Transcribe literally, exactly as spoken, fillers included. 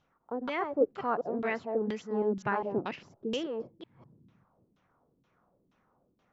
Are there food courts or restaurants nearby George's Gate?